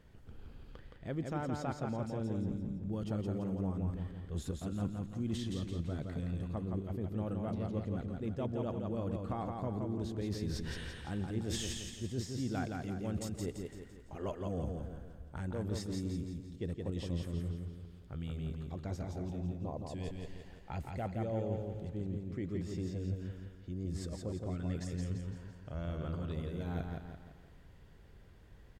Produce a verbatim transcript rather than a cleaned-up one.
Every time Saka, Martinelli were trying to go one-on-one, there was enough Grealish working back, and I think Bernardo was working back. They doubled up well, they covered all the spaces, and they just, you just see like they wanted it a lot more. And obviously, get the quality shot through. I mean, our guys are holding not up to it. I've Gabriel, he's been pretty good this season. He needs a quality partner next to him, um, and holding it like that.